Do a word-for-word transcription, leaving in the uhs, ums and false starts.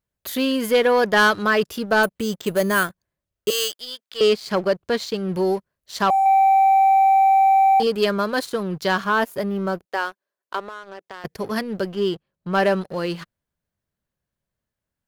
ꯊ꯭ꯔꯤ ꯓꯦꯔꯣꯗ ꯃꯥꯏꯊꯤꯕ ꯄꯤꯈꯤꯕꯅ ꯑꯦ ꯏ ꯀꯦ ꯁꯧꯒꯠꯄꯁꯤꯡꯕꯨ ꯁꯥꯎꯊ ꯁ꯭ꯇꯦꯗꯤꯌꯝ ꯑꯃꯁꯨꯡ ꯖꯍꯥꯖ ꯑꯅꯤꯃꯛꯇ ꯑꯃꯥꯡ ꯑꯇꯥ ꯊꯣꯛꯍꯟꯕꯒꯤ ꯃꯔꯝ ꯑꯣꯏ꯫